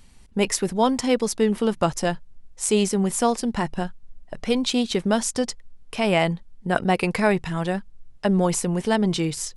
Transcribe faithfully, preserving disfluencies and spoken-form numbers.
Mix with one tablespoonful of butter, season with salt and pepper, a pinch each of mustard, cayenne, nutmeg and curry powder, and moisten with lemon juice.